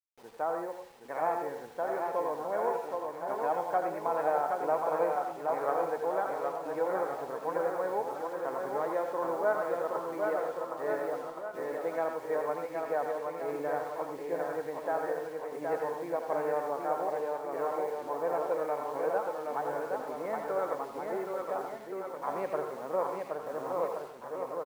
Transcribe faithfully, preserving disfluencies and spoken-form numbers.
Estadio, gratis, estadio, todo nuevo, todo nuevo. Nos quedamos casi ni mal la, la otra vez, la otra vez de cola, y yo creo que se propone de nuevo, que a lo que no haya otro lugar, no haya otra pastilla, eh, eh, tenga la posibilidad urbanística y las condiciones medioambientales y deportivas para llevarlo a cabo. Creo que volver a hacerlo en la Rosaleda, más allá del sentimiento, el romanticismo, a mí me parece un error, a mí me parece un error.